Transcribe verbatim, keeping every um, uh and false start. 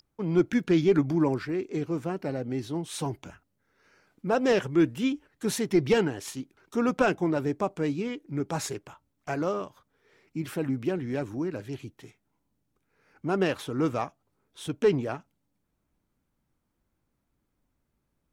ne put payer le boulanger et revint à la maison sans pain. Ma mère me dit que c'était bien ainsi, que le pain qu'on n'avait pas payé ne passait pas. Alors, il fallut bien lui avouer la vérité. Ma mère se leva, se peigna,